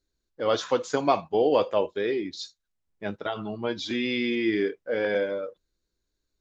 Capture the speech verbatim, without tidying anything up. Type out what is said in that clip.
Eu acho que pode ser uma boa, talvez, entrar numa de é,